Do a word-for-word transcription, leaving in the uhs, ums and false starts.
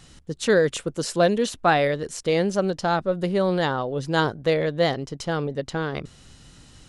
The church, with the slender spire that stands on the top of the hill now, was not there then to tell me the time.